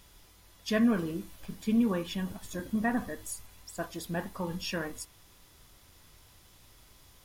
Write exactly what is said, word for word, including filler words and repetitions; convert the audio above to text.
Generally, continuation of certain benefits, such as medical insurance.